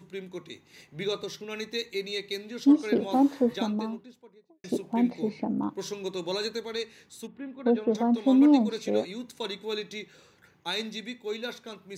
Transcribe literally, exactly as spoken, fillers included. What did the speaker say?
Supreme কোর্টে বিগত শুনানিতে এ নিয়ে কেন্দ্রীয় সরকারের মত জানতে নোটিশ পাঠিয়েছে সুপ্রিম কোর্ট। প্রসঙ্গত বলা যেতে পারে সুপ্রিম কোর্টে জনস্বার্থ মামলাটি করেছিল ইউথ ফর ইকুয়ালিটি আইনজীবী কৈলাসকান্ত